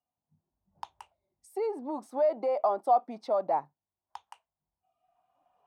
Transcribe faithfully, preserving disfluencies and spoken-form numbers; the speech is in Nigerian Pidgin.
six books wey dey on top each other